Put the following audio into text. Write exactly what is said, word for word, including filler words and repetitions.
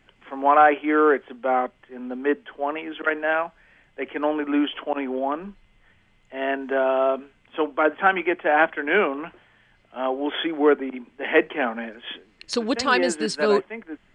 from what I hear, it's about in the mid-twenties right now. They can only lose twenty-one. And uh, so by the time you get to afternoon, uh, we'll see where the, the head count is. So the what time is, is this is vote? I think that